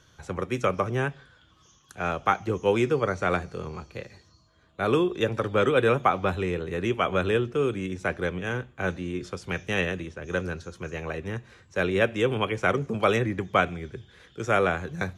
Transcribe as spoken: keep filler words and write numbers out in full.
Seperti contohnya uh, Pak Jokowi itu pernah salah itu memakai. Lalu yang terbaru adalah Pak Bahlil. Jadi Pak Bahlil tuh di Instagramnya, uh, di sosmednya ya, di Instagram dan sosmed yang lainnya, saya lihat dia memakai sarung tumpalnya di depan gitu. Itu salah. Nah,